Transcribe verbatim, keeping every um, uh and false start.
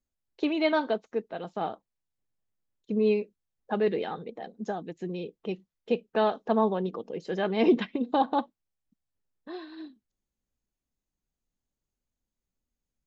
君でなんか作ったらさ、君食べるやんみたいな。じゃあ別にけ結果卵にこと一緒じゃねみたいな。